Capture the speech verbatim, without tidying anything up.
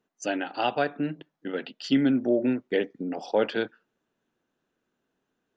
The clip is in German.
Seine Arbeiten über die Kiemenbogen gelten noch heute.